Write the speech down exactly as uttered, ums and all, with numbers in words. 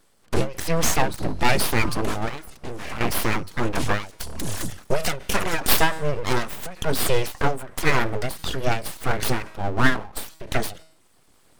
The exhaust the bass sound on the left and the high sound on the right. We can cut out some uh, frequencies over time, and this creates, for example, wowels, because